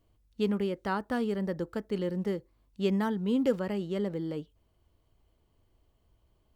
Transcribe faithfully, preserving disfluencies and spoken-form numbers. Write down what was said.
என்னுடைய தாத்தா இறந்த துக்கத்திலிருந்து என்னால் மீண்டு வர இயலவில்லை.